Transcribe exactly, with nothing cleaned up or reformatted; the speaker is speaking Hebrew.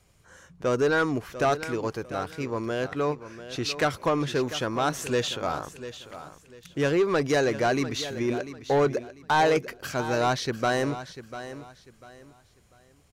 ורדנה מופתעת לראות את האחי ואומרת לו שישכח כל מה שהוא שמע סלש רע. יריב מגיע לגלי בשביל עוד עלק חזרה שבהם